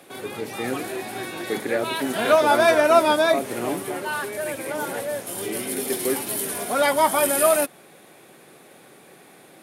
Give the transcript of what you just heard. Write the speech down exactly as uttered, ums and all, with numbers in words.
Foi criado como padrão e depois...